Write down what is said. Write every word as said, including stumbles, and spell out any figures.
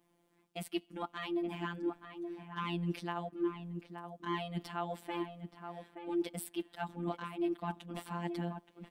Es gibt nur einen Herrn, nur einen, einen Glauben, einen Glauben, eine Taufe, eine Taufe. Und es gibt auch nur einen Gott und Vater,